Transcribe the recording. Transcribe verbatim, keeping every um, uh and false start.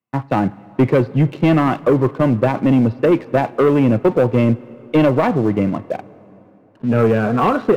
halftime, because you cannot overcome that many mistakes that early in a football game in a rivalry game like that. No, yeah, and honestly,